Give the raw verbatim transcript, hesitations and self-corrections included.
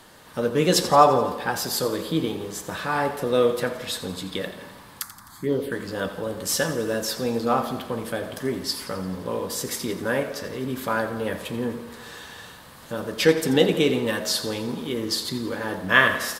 Now, the biggest problem with passive solar heating is the high to low temperature swings you get. Here, for example, in December, that swing is often twenty-five degrees, from a low of sixty at night to eighty-five in the afternoon. Now, the trick to mitigating that swing is to add mast